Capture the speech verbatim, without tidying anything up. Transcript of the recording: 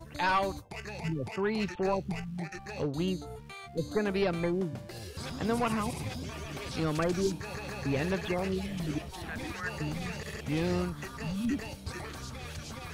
out you know, three, four times a week. It's gonna be amazing. And then what happens? You know, maybe the end of January, June.